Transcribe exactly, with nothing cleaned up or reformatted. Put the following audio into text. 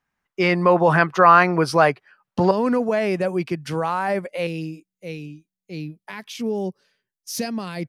in mobile hemp drying was like blown away that we could drive a, a, a actual semi